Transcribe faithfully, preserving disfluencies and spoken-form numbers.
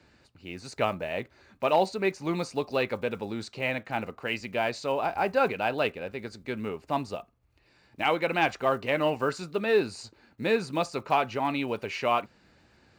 he's a scumbag, but also makes Loomis look like a bit of a loose cannon, kind of a crazy guy, so I, I dug it. I like it. I think it's a good move. Thumbs up. Now we got a match, Gargano versus The Miz. Miz must have caught Johnny with a shot.